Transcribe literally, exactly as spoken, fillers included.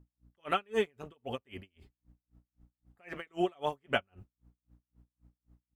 ก่อนหน้านี้ทำตัวปกติดีใครจะไปรู้ล่ะว่าเขาคิดแบบนั้น